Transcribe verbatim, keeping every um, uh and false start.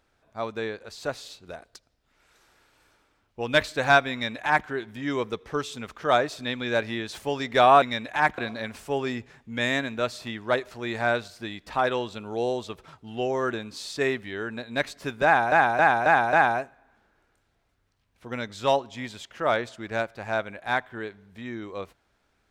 How would they assess that? Well, next to having an accurate view of the person of Christ, namely that he is fully God and accurate and fully man, and thus he rightfully has the titles and roles of Lord and Savior. Next to that, that, that, that, that if we're going to exalt Jesus Christ, we'd have to have an accurate view of